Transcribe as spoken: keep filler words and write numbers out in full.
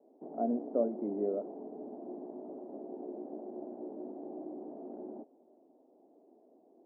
Uninstall कीजिएगा।